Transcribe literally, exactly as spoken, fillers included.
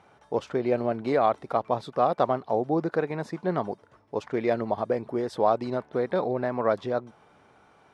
ඔස්ට්‍රේලියානුවන්ගේ ආර්ථික අපහසුතා තමන් අවබෝධ කරගෙන සිටින නමුත් ඔස්ට්‍රේලියානු මහ බැංකුවේ ස්වාධීනත්වයට ඕනෑම රජයක්